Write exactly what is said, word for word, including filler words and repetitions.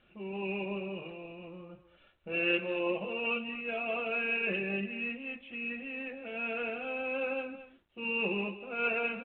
sul emonia eici super